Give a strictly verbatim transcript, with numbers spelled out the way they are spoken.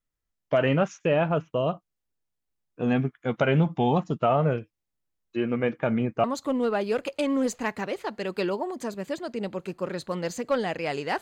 Parei na serra só. Eu lembro que eu parei no posto e tal, né? De, no meio do caminho e tal. Vamos con Nueva York en nuestra cabeza, pero que luego muchas veces no tiene por qué corresponderse con la realidad.